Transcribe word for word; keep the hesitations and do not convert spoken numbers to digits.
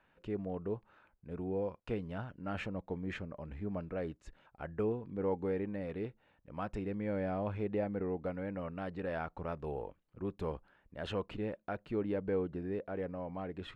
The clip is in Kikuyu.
kĩmũndũ nĩruo Kenya National Commission on Human Rights. Andũ mĩrongo ĩrĩ na ĩrĩ nĩ mateire mĩoyo yao hĩndĩ ya mĩrũrũngano ĩno na njĩra ya kũrathwo. Ruto nĩ acokire akĩũria mbeũ njĩthĩ arĩa nao marĩ